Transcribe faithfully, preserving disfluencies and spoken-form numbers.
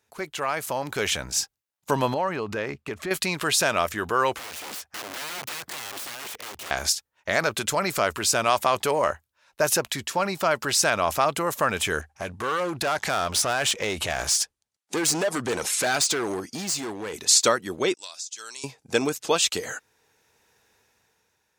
quick-dry foam cushions. For Memorial Day, get fifteen percent off your Burrow and up to twenty-five percent off outdoor. That's up to twenty-five percent off outdoor furniture at burrow.com slash ACAST. There's never been a faster or easier way to start your weight loss journey than with PlushCare.